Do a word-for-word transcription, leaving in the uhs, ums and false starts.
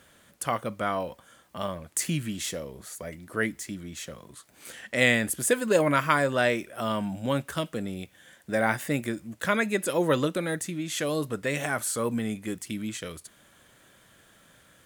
talk about uh, T V shows, like great T V shows. And specifically, I want to highlight um, one company that I think kind of gets overlooked on their T V shows, but they have so many good T V shows.